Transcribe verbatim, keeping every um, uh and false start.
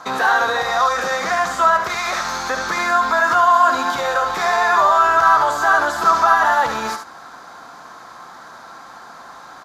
Tarde, hoy regreso a ti, te pido perdón y quiero que volvamos a nuestro paraíso.